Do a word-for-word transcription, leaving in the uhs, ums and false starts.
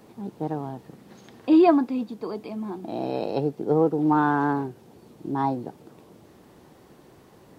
Pero iya mo tayo dito at emang. Eh, ito rumah naik.